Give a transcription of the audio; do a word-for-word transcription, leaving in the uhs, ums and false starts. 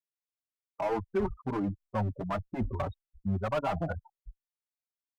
Els seus fruits són comestibles i, de vegades,